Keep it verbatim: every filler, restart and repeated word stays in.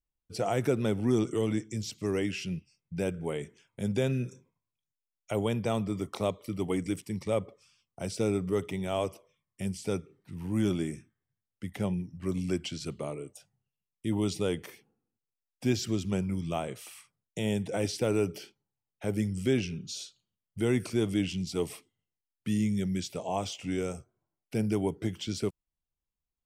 So I got my real early inspiration that way. And then I went down to the club, to the weightlifting club. I started working out and started really become religious about it. It was like, this was my new life. And I started having visions, very clear visions of being a Mister Austria. Then there were pictures of